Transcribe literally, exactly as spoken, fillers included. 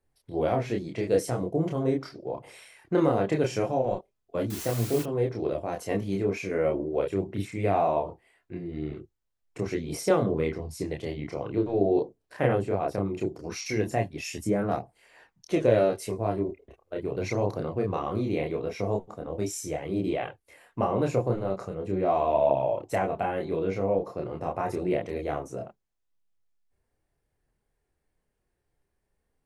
主要是以这个项目工程为主。那么这个时候，我以项目工程为主的话，前提就是我就必须要，嗯，就是以项目为中心的这一种，又看上去好像就不是在以时间了。这个情况就，呃，有的时候可能会忙一点，有的时候可能会闲一点。忙的时候呢，可能就要加个班，有的时候可能到八九点这个样子。